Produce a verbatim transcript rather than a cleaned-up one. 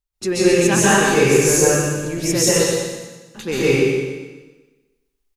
Doing exactly as you said.